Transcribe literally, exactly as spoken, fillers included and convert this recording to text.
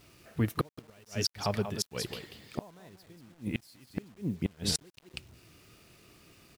we've got the races covered this week. Oh, man, it's been, it's, it's been you know, slick.